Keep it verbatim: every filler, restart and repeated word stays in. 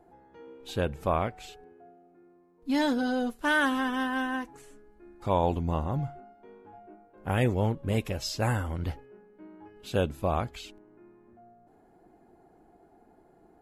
said Fox. "Yo, Fox," called Mom. "I won't make a sound," said Fox.